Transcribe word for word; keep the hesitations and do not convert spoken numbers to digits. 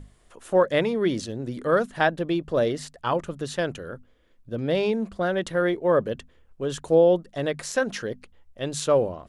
for any reason the Earth had to be placed out of the center, the main planetary orbit was called an eccentric, and so on.